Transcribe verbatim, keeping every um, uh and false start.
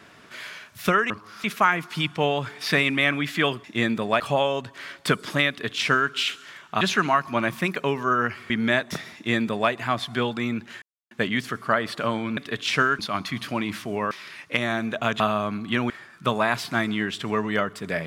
thirty-five people saying, man, we feel in the light called to plant a church. Uh, just remarkable. And I think over, we met in the Lighthouse building that Youth for Christ owned, a church on two twenty-four. And, uh, um, you know, the last nine years to where we are today.